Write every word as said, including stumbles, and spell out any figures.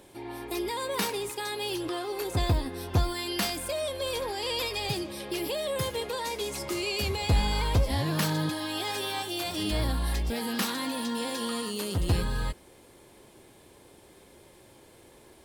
And nobody's coming closer, but when they see me winning, you hear everybody screaming. Yeah, yeah, yeah, yeah. Praising my name, yeah, yeah, yeah, yeah.